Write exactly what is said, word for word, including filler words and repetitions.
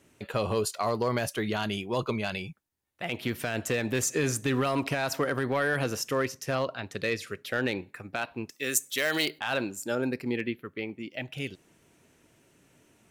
co-host, our lore master Yanni. Welcome, Yanni. Thank you, Phantom. This is the Realmcast, where every warrior has a story to tell, and today's returning combatant is Jeremy Adams, known in the community for being the M K.